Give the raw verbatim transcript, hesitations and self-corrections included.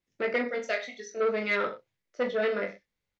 My grandparents are actually just moving out to join my